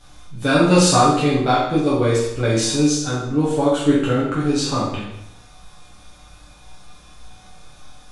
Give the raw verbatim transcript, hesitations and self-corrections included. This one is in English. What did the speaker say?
Then the sun came back to the waste places, and Blue Fox returned to his hunting.